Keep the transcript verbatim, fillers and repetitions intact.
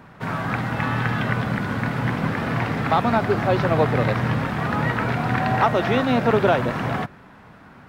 まもなく最初のごキロです。あとじゅうメートルぐらいです。